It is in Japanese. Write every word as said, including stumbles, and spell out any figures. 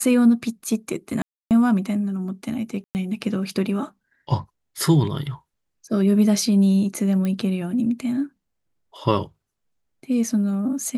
用のピッチって言ってな、電話みたいなの持ってないといけないんだけど、一人は。あ、そうなんや。そう、呼び出しにいつでも行けるようにみたいな。はで、その、声